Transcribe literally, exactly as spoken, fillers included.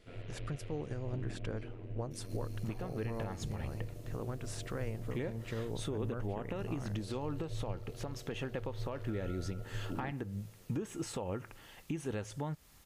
This principle, ill understood, once worked become very transparent till it went astray, invoking Jove. So that water is dissolved the salt, some special type of salt we are using, and this salt is responsible